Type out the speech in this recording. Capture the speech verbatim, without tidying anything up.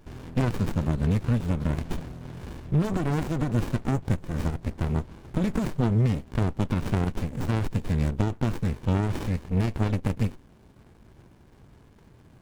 Jasno ste badali, kroz zabraniti. Mnogo razloga da se opet se zapitamo koliko smo mi, kao potrošači, zaštićeni od opasnih, loših, nekvalitetnih